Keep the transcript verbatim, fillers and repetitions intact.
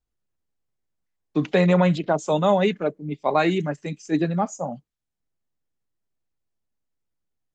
Tu tem nenhuma indicação não aí pra tu me falar aí, mas tem que ser de animação.